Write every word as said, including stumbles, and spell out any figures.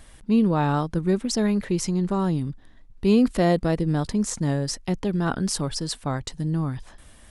Meanwhile, the rivers are increasing in volume, being fed by the melting snows at their mountain sources far to the north.